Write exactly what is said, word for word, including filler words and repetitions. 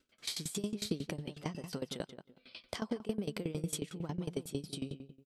时间是一个伟大的作者，他会给每个人写出完美的结局，